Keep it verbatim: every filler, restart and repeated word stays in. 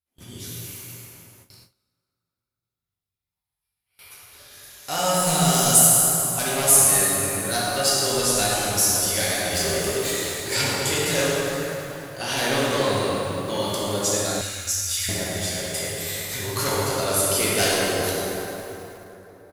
ああ、ありますね。私と同じタイプのその被害に遭ってる人がいて、携帯を、はい、ロンドンの友達で何人か被害に遭ってる人がいて、僕はもう必ず携帯を